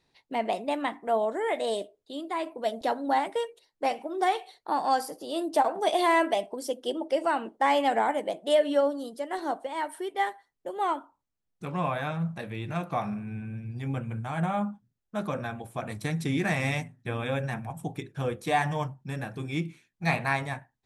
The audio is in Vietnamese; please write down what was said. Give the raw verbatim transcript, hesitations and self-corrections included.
mà bạn đang mặc đồ rất là đẹp, chỉ tay của bạn trống quá, cái bạn cũng thấy ờ ờ sao tự nhiên trống vậy ha, bạn cũng sẽ kiếm một cái vòng tay nào đó để bạn đeo vô nhìn cho nó hợp với outfit đó, đúng không? Đúng rồi á, tại vì nó còn như mình mình nói đó, nó còn là một phần để trang trí này, trời ơi, là món phụ kiện thời trang luôn, nên là tôi nghĩ ngày nay nha,